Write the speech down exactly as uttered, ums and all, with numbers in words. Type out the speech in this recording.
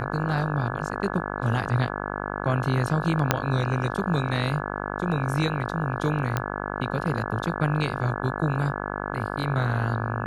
tương lai ông bà vẫn sẽ tiếp tục ở lại chẳng hạn. Còn thì sau khi mà mọi người lần lượt chúc mừng này, chúc mừng riêng này, chúc mừng chung này, thì có thể là tổ chức văn nghệ vào cuối cùng ha, để khi mà